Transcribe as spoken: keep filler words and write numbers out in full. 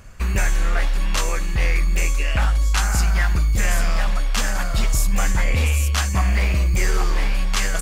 Nothing like the morning, nigga. See, I'm a gun, I get this money. My name is